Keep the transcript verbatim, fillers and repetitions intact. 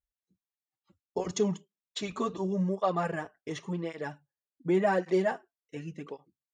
Hortxe utziko dugu muga marra, eskuinera, bere aldera egiteko.